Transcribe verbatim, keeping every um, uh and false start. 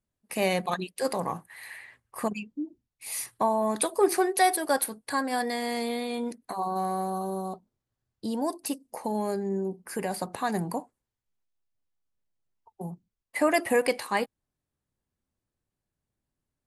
이렇게 많이 뜨더라. 그리고 어 조금 손재주가 좋다면은 어 이모티콘 그려서 파는 거? 어. 별에 별게 다 있.